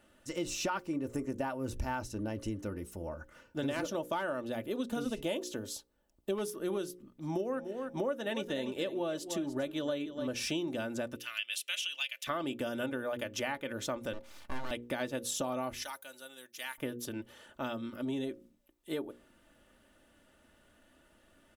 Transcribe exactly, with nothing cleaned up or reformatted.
It's shocking to think that that was passed in nineteen thirty-four. The There's National a, Firearms Act. It was because of the gangsters. It was it was more more, more than anything. More than anything it was, it was to, to regulate, regulate machine guns at the time, especially like a Tommy gun under like a jacket or something. Like guys had sawed off shotguns under their jackets, and um, I mean it it.